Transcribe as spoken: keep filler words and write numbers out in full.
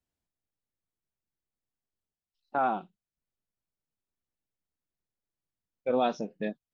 हाँ, करवा सकते हैं।